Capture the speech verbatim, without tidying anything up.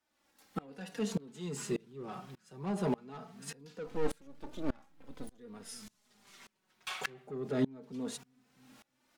私たちの人生にはさまざまな選択をする時が訪れます。高校大学の